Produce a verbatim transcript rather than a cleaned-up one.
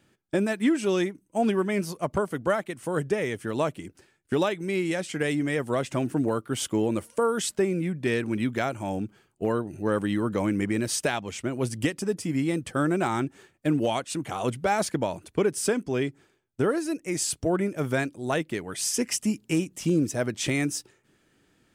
And that usually only remains a perfect bracket for a day if you're lucky. If you're like me, yesterday you may have rushed home from work or school, and the first thing you did when you got home or wherever you were going, maybe an establishment, was to get to the T V and turn it on and watch some college basketball. To put it simply, there isn't a sporting event like it where sixty-eight teams have a chance